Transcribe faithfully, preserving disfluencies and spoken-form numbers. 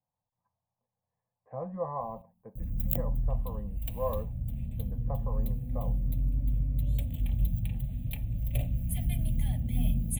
Tell your heart that the fear of suffering is worse than the suffering itself. 삼백 미터 앞에